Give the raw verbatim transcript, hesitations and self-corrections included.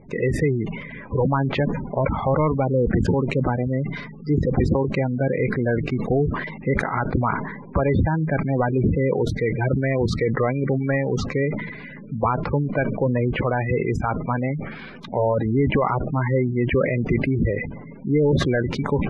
ऐसे ही रोमांचक और हॉरर वाले एपिसोड के बारे में, जिस एपिसोड के अंदर एक लड़की को एक आत्मा परेशान करने वाली है, उसके घर में, उसके ड्राइंग रूम में, उसके बाथरूम तक को नहीं छोड़ा है इस आत्मा ने। और ये जो आत्मा है, ये जो एंटिटी है, ये उस लड़की को